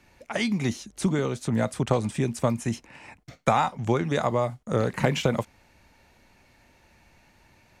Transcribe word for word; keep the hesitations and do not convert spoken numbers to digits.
eigentlich zugehörig zum Jahr zweitausendvierundzwanzig. Da wollen wir aber äh, keinen Stein auf